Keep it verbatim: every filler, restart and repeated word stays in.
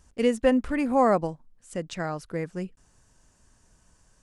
"It has been pretty horrible," said Charles gravely.